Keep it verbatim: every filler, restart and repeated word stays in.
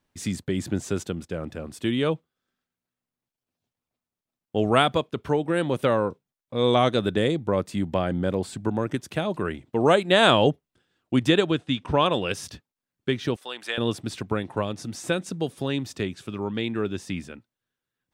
Casey's Basement Systems downtown studio. We'll wrap up the program with our log of the day, brought to you by Metal Supermarkets Calgary. But right now, we did it with the Chronolist, Big Show Flames analyst, Mister Brent Cron. Some sensible Flames takes for the remainder of the season.